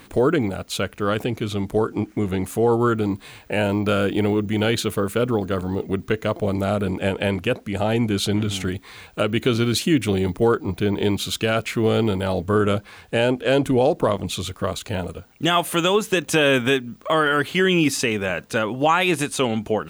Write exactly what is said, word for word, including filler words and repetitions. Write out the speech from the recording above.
supporting that sector, I think is important moving forward. And, and uh, you know, it would be nice if our federal government would pick up on that and, and, and get behind this industry mm-hmm. uh, because it is hugely important in, in Saskatchewan and Alberta and, and to all provinces across Canada. Now, for those that, uh, that are, are hearing you say that, uh, why is it so important?